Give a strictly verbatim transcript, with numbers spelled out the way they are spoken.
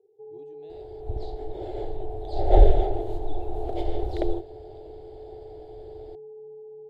요즘에